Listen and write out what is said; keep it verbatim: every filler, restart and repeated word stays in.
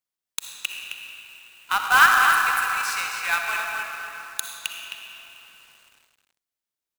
Aba